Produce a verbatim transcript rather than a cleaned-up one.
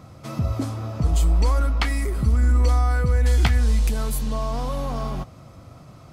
Don't you wanna be who you are when it really counts more?